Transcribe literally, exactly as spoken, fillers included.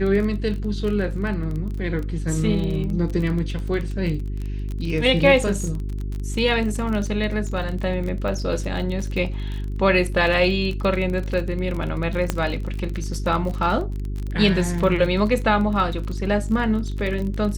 obviamente él puso las manos, ¿no? Pero quizá sí. no, no tenía mucha fuerza y, y así que a veces, pasó. Sí, a veces a uno se le resbalan. También me pasó hace años que por estar ahí corriendo detrás de mi hermano me resbalé porque el piso estaba mojado. Y entonces por lo mismo que estaba mojado yo puse las manos, pero entonces